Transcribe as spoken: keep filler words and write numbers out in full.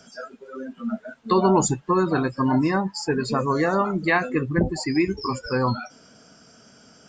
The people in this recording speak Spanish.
Todos los sectores de la economía se desarrollaron ya que el frente civil prosperó.